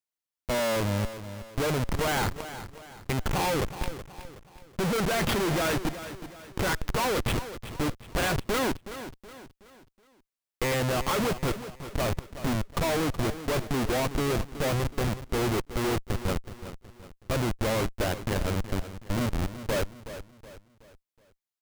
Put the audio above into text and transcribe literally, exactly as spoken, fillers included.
um, running track in college. Because there's actually guys that track college that pass through. And uh, I went to, uh, to college with Wesley Walker and saw him from the third or fourth and one hundred yards back then. But